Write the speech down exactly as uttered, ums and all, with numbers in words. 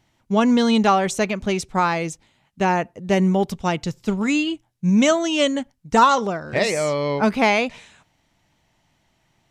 one million dollars second place prize that then multiplied to three million dollars. Hey-o. Okay.